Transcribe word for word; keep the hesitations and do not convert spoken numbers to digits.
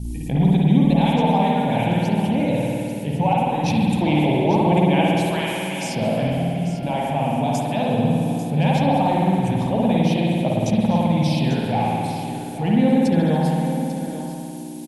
And with the new natural height measures, it can. A collaboration between award-winning natural strength Visa and Nikon West Elm, the natural height is a culmination of the two companies' shared values: premium materials